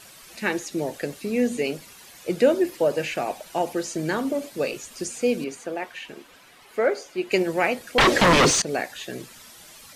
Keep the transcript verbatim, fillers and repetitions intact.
times more confusing, Adobe Photoshop offers a number of ways to save your selection. First, you can right-click on your selection